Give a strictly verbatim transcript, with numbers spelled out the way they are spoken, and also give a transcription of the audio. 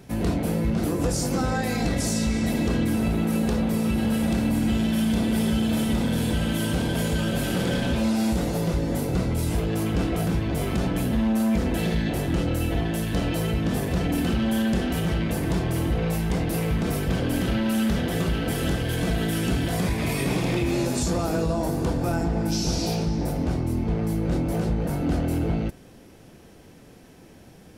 This night, a trial on the bench.